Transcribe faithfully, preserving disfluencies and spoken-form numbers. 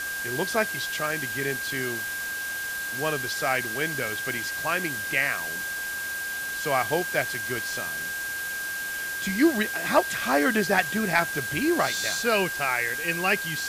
It looks like he's trying to get into one of the side windows, but he's climbing down. So I hope that's a good sign. Do you? Re- How tired does that dude have to be right now? So tired. And like you said,